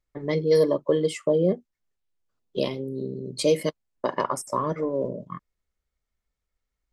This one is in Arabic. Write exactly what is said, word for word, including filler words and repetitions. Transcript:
عمال يغلى كل شوية. يعني شايفة بقى أسعاره